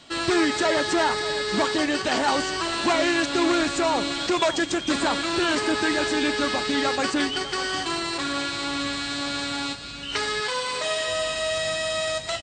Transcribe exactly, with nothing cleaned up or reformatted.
D J Attack, rocking in the house. Where is the whistle? Come on, check this out. This is the thing I'm feeling to rocking on my team.